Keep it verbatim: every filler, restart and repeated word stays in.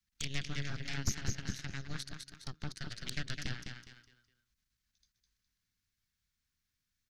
Il évolue au Real Zaragoza, son poste de milieu de terrain.